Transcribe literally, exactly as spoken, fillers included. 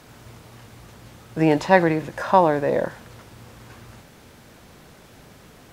the integrity of the color there.